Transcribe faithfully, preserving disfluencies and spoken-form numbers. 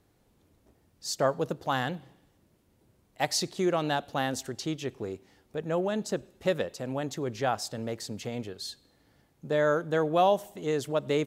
Start with a plan, execute on that plan strategically, but know when to pivot and when to adjust and make some changes. Their, their wealth is what they've